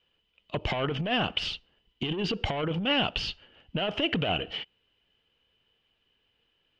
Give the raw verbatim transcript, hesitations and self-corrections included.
a part of maps. It is a part of maps. Now think about it.